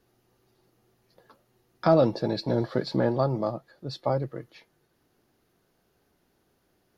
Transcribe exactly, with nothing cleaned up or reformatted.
Allenton is known for its main landmark, the Spider Bridge.